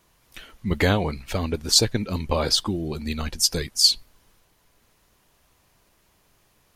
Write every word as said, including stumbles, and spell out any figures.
McGowan founded the second umpire school in the United States.